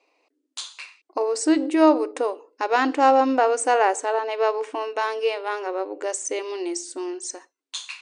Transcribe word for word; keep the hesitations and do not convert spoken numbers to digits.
Obusujju obuto abantu abamu babusalaasala ne babufumba ng'enva nga babugasseemu n'essunsa.